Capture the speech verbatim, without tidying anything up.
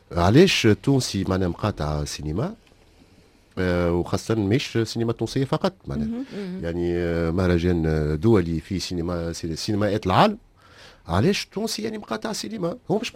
علاش تونسي معناها مقاطع سينما وخاصة مش سينما تونسية فقط معناها يعني مهرجان دولي في سينما سينمائيات العالم. علاش تونسي يعني مقاطع سينما هو مش